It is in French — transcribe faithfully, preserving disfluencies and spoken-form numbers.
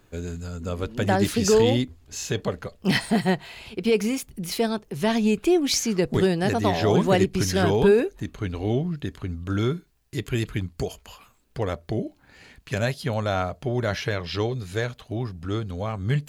euh, dans, dans votre panier dans d'épicerie. C'est pas le cas. Et puis, il existe différentes variétés aussi de prunes. Oui, il y a des jaunes, on le voit à l'épicerie un peu. Des prunes rouges, des prunes bleues et puis des prunes pourpres pour la peau. Puis il y en a qui ont la peau ou la chair jaune, verte, rouge, bleue, noire, multi